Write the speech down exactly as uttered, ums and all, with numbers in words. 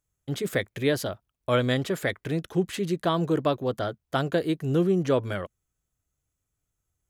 तांची फॅक्टरी आसा, अळम्यांच्या फॅक्टरींत खुबशीं जीं काम करपाक वतात, तांकां एक नवीन जॉब मेळ्ळो.